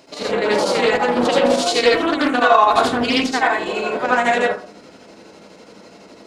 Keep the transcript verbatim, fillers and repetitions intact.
się, się, takim czymś trudnym do osiągnięcia i wykonania